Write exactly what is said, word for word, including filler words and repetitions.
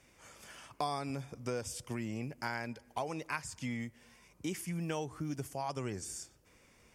on the screen, and I want to ask you if you know who the Father is.